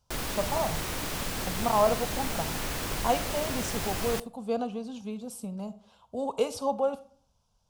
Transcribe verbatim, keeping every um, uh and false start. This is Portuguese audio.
Só falar. Uma hora eu vou comprar. Aí tem esse robô, eu fico vendo às vezes os vídeos assim, né? O, esse robô